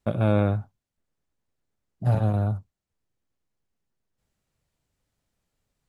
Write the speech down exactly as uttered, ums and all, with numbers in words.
เออเออเออ